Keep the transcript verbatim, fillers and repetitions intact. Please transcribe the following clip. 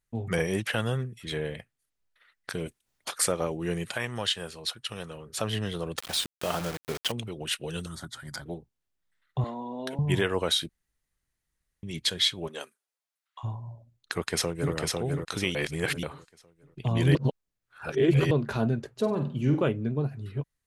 어, 네, 일 편은 이제 그 박사가 우연히 타임머신에서 설정해 놓은 삼십 년 전으로 갈 수 있다 하는 그 천구백오십오 년으로 설정이 되고, 그 아, 미래로 갈 수 있는 이천십오 년. 아, 그렇게 설계를 그렇게 하고, 설계를 그게 해서 미래요. 아, 미래. 어, 아, 네. A편만 가는 특정한 이유가 있는 건 아니에요?